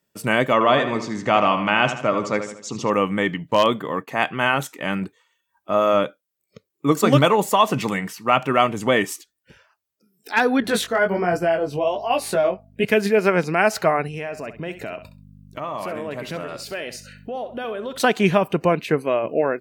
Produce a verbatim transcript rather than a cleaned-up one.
Snake, all right. And looks like he's got a mask that looks like some sort of maybe bug or cat mask. And uh, looks like Look- metal sausage links wrapped around his waist. I would describe him as that as well. Also, because he doesn't have his mask on, he has like makeup. Oh, so I didn't like catch it covers his face. Well, no, it looks like he huffed a bunch of uh, orange